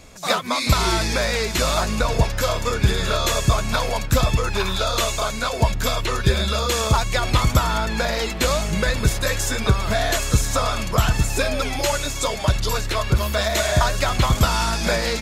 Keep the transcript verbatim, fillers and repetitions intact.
Got my mind made up. I know I'm covered in love. I know I'm covered in love. I know I'm covered in love. I got my mind made up. Made mistakes in the past. The sun rises in the morning, so my joy's coming fast. I got my mind made up.